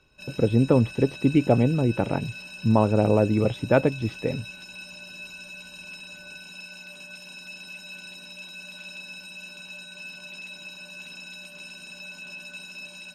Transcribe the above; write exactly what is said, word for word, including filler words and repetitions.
Presenta uns trets típicament mediterranis, malgrat la diversitat existent.